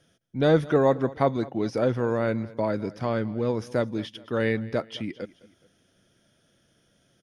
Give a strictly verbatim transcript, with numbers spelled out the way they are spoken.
Novgorod Republic was overrun by the time well-established Grand Duchy of